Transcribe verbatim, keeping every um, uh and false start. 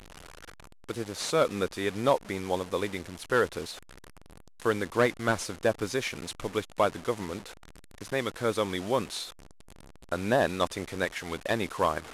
But it is certain that he had not been one of the leading conspirators, for in the great mass of depositions published by the government, his name occurs only once, and then not in connection with any crime.